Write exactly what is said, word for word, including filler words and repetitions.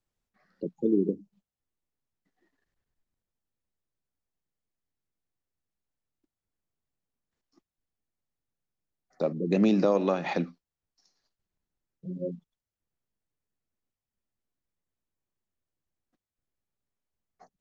طب حلو ده. طب ده جميل ده والله، حلو.